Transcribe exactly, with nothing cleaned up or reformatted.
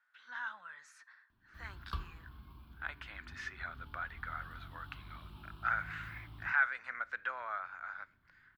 Flowers. Thank you. I came to see how the bodyguard was working. Uh, having him at the door, uh,